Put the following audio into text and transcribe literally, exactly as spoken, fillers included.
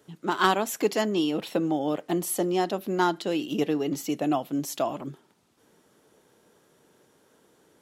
Mae aros gyda ni wrth y môr yn syniad ofnadwy i rywun sydd yn ofn storm.